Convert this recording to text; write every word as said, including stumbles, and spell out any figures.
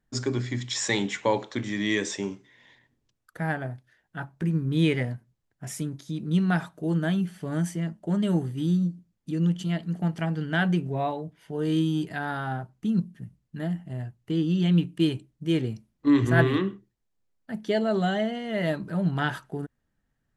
música do fifty Cent, qual que tu diria assim? Cara, a primeira, assim, que me marcou na infância, quando eu vi e eu não tinha encontrado nada igual, foi a Pimp, né? É, P I M P dele, sabe? Uhum. Aquela lá é, é um marco, né?